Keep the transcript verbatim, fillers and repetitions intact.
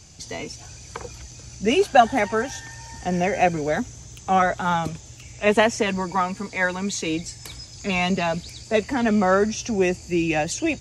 these days. These bell peppers, and they're everywhere, are, um, as I said, were grown from heirloom seeds. And um, they've kind of merged with the uh, sweet